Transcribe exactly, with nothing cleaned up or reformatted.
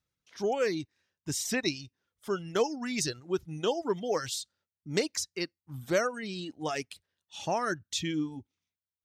destroy the city for no reason, with no remorse, makes it very like hard to